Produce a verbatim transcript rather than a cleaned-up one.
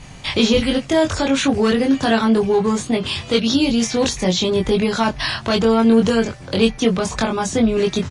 Жергілікті атқарушы орган Қарағанды облысының табиғи ресурстар және табиғат пайдалануды реттеу басқармасы мемлекеттік